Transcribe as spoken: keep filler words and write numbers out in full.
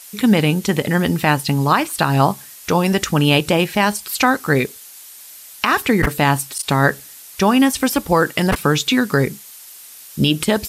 committing to the intermittent fasting lifestyle, join the twenty-eight day Fast Start group. After your fast start, join us for support in the first year group. Need tips